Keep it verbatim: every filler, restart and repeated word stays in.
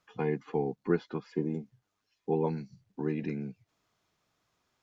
Played for Bristol City, Fulham, Reading.